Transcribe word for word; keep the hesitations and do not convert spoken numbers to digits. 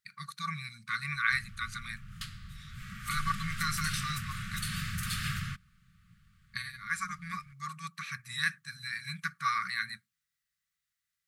اكتر من التعليم العادي بتاع زمان. فانا برضو ممكن اسالك سؤال برضو كده، آه عايز اعرف برضو التحديات اللي انت بتاع يعني